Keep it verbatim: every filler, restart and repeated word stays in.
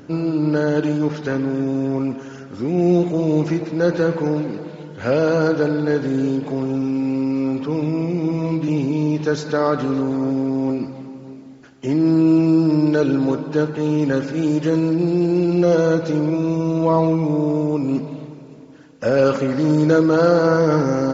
النار يفتنون ذوقوا فتنتكم هذا الذي كنتم به تستعجلون إن المتقين في جنات وعيون آخذين ما